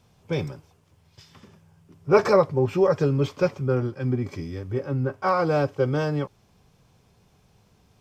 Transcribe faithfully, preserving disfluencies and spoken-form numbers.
payment. ذكرت موسوعة المستثمر الأمريكية بأن أعلى ثمانية